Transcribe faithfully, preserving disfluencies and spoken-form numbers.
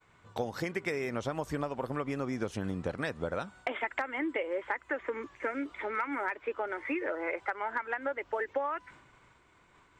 Con gente que nos ha emocionado, por ejemplo, viendo vídeos en internet, ¿verdad? Exactamente, exacto, son, son, son vamos, archiconocidos. Estamos hablando de Pol Pot,